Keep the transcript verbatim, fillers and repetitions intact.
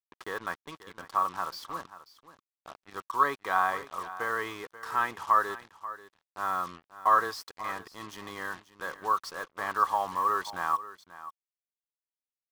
kid, and I think even taught him how to swim. Uh, he's a great guy, a very kind-hearted um, artist and engineer that works at Vanderhall Motors now.